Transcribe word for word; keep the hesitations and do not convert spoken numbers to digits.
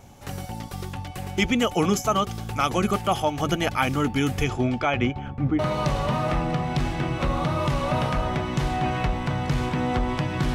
ইপিনে অনুষ্ঠানত নাগৰিকত্ব সংশোধনী আইনৰ বিৰুদ্ধে হুংকাৰ দি